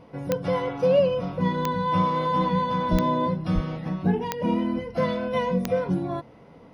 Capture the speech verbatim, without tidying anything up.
sukacita, bergandengan tangan semua.